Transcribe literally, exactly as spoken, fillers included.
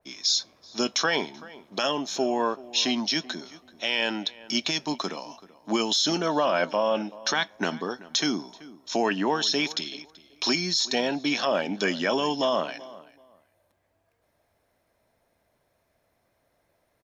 The train bound for Shinjuku and Ikebukuro will soon arrive on track number two. For your safety, please stand behind the yellow line.